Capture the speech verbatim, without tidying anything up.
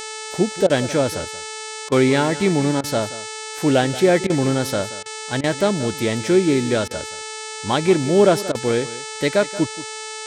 खूब तरांच्यो आसात. कळयां आर्टी म्हणून आसा, फुलांची आर्टी म्हणून आसा, आनी आतां मोतयांच्योय येयल्ल्यो आसात. मागीर मोर आसता पळय, तेका कुट